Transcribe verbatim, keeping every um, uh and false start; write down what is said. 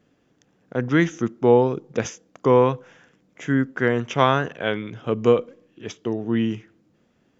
Andre Filipe Desker Chew Kheng Chuan and Herbert Eleuterio